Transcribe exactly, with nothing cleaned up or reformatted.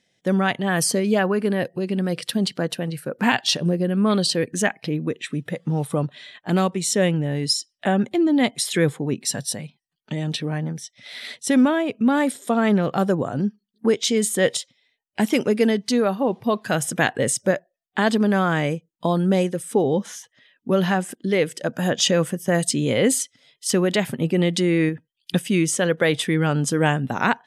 them right now. So yeah, we're gonna we're gonna make a twenty by twenty foot patch, and we're gonna monitor exactly which we pick more from, and I'll be sowing those um, in the next three or four weeks, I'd say, Antirrhinums. So my my final other one, which is that I think we're going to do a whole podcast about this, but Adam and I on May the fourth will have lived at Perch Hill for thirty years. So we're definitely going to do a few celebratory runs around that.